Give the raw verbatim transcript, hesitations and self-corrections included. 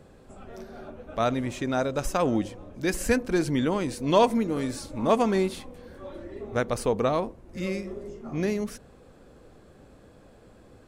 para investir na área da saúde. Desses cento e treze milhões, nove milhões novamente vai para Sobral e nenhum